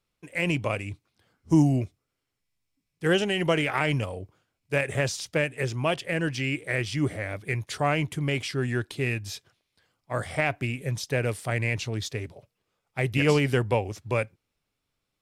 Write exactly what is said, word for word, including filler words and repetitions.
anybody who, there isn't anybody I know that has spent as much energy as you have in trying to make sure your kids are happy instead of financially stable. Ideally, yes. They're both, but